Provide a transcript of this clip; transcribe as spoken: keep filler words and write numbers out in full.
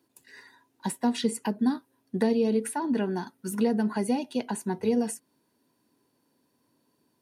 Оставшись одна, Дарья Александровна взглядом хозяйки осмотрела